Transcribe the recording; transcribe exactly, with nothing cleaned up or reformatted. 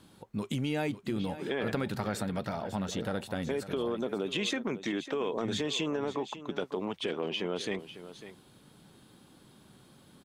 の意味合いっていうのを改めて高橋さんにまたお話しいただきたいんですけど、えっと、だから ジーセブン というとあの先進ななカ国だと思っちゃうかもしれません。